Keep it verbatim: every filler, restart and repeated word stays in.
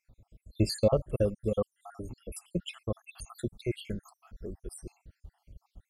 He saw that there was a structural association with the sea.